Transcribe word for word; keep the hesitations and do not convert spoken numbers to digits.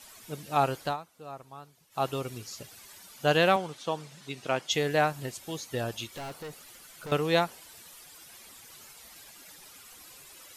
îmi arăta că Armand adormise. Dar era un somn dintre acelea nespus de agitate, căruia